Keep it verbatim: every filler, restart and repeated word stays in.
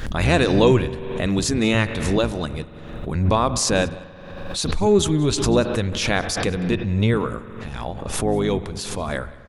I had it loaded and was in the act of leveling it when Bob said, "Suppose we was to let them chaps get a bit nearer, Al, afore we opens fire."